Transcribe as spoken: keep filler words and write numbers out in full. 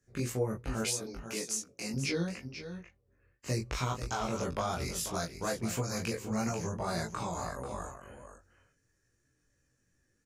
before a person gets injured, they pop out of their bodies, like right before they get run over by a car or